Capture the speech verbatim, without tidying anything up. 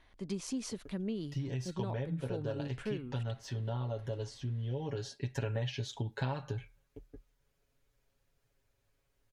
Ti eis co-membra dalla equipa nazionala dallas juniores e treneschas cul cader.